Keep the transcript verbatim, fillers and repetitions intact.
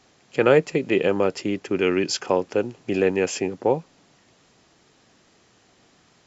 can I take the M R T to the Ritz Carlton Millenia Singapore